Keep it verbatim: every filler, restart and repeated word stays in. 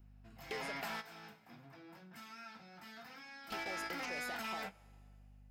is about people's interests at heart.